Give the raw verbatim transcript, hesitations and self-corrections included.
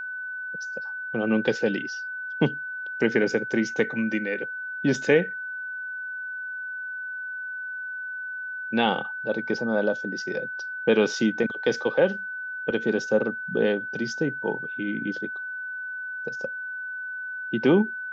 Está. Uno nunca es feliz. Prefiero ser triste con dinero. ¿Y usted? No, la riqueza no da la felicidad. Pero si tengo que escoger, prefiero estar eh, triste y pobre y, y rico. Ya está. ¿Y tú?